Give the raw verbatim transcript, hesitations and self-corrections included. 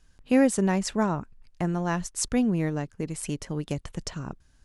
Here is a nice rock, and the last spring we are likely to see till we get to the top.